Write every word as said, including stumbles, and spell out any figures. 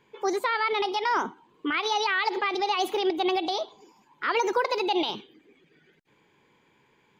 புதுசாவா நினைக்கணும். மரியாதை ஆளுக்கு பாதி பாதி ஐஸ்கிரீம் தின்னு கட்டி அவளுக்கு கொடுத்துட்டு தின்னு.